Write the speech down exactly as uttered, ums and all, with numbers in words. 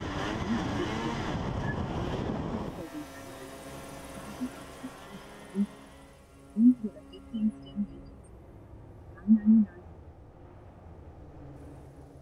Into the fifteen steam engines. nine ninety-nine.